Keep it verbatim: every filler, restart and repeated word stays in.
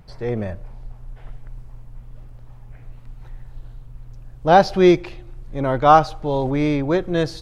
Amen. Last week in our gospel, we witnessed